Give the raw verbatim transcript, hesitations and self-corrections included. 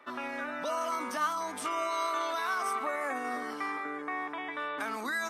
But I'm down to one last breath, and we're